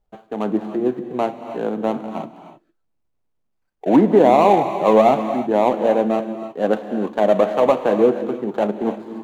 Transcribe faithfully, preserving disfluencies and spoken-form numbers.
que é uma defesa e que Marx quer andar rápido. O ideal, eu acho que o ideal era, na, era assim, o cara baixar o batalhão, tipo assim, o cara tem